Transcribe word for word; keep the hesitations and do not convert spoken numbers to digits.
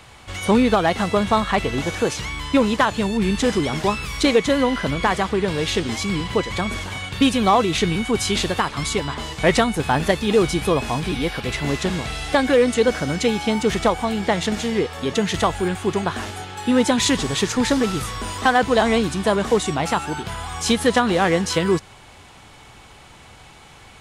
从预告来看，官方还给了一个特写，用一大片乌云遮住阳光。这个真容可能大家会认为是李星云或者张子凡，毕竟老李是名副其实的大唐血脉，而张子凡在第六季做了皇帝，也可被称为真龙。但个人觉得，可能这一天就是赵匡胤诞生之日，也正是赵夫人腹中的孩子。因为将士指的是出生的意思，看来不良人已经在为后续埋下伏笔。其次，张李二人潜入